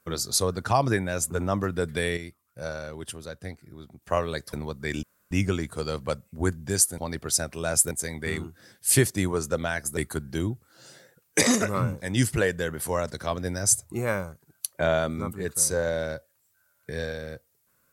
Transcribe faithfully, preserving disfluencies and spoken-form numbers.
what is it? So the Comedy Nest, the number that they, uh, which was I think it was probably like what they legally could have, but with distance twenty percent less than saying they mm. fifty was the max they could do. Right. And you've played there before at the Comedy Nest. Yeah. Um, it's uh, uh,